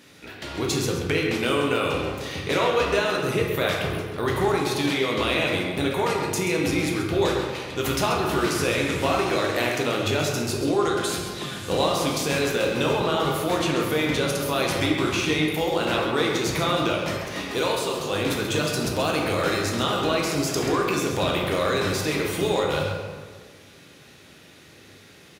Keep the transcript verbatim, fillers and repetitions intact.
Which is a big no-no. It all went down at the Hit Factory, a recording studio in Miami, and according to T M Z's report, the photographer is saying the bodyguard acted on Justin's orders. The lawsuit says that no amount of fortune or fame justifies Bieber's shameful and outrageous conduct. It also claims that Justin's bodyguard is not licensed to work as a bodyguard in the state of Florida,